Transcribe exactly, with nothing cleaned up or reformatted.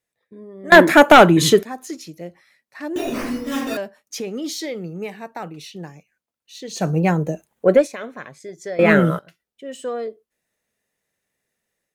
嗯，那他到底是他自己的，他内心的潜意识里面，他到底是哪是什么样的？我的想法是这样啊，嗯、就是说。